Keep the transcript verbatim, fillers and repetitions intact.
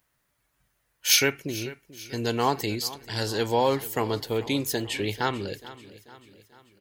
Shripney, in the northeast, has evolved from a thirteenth century hamlet.